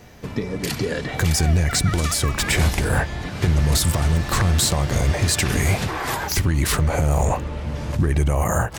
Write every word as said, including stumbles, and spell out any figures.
Day of the Dead comes the next blood-soaked chapter in the most violent crime saga in history. Three from Hell. Rated R.